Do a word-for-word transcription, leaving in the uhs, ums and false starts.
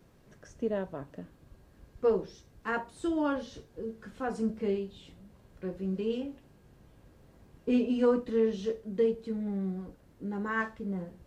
De que se tira a vaca? Pois, há pessoas que fazem queijo para vender e, e outras deitam na máquina